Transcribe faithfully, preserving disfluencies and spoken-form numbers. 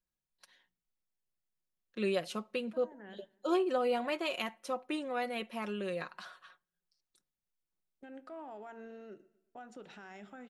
หรืออยากช้อปปิ้งเพิ่มก็นะเอ้ยเรายังไม่ได้แอดช้อปปิ้งไว้ในแพลนเลยอ่ะงั้นก็วันวันสุดท้ายค่อย